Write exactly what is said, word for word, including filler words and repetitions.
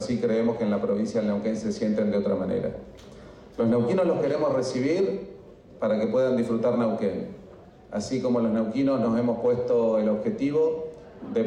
Sí creemos que en la provincia del Neuquén se sienten de otra manera. Los neuquinos los queremos recibir para que puedan disfrutar Neuquén, así como los neuquinos nos hemos puesto el objetivo de